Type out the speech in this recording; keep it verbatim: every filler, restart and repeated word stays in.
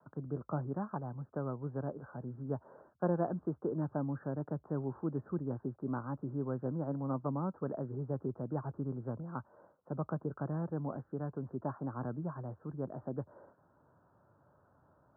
أعتقد بالقاهرة على مستوى وزراء الخارجية قرر أمس استئناف مشاركة وفود سوريا في اجتماعاته وجميع المنظمات والأجهزة التابعة للجامعة. سبقت القرار مؤشرات انفتاح عربي على سوريا الأسد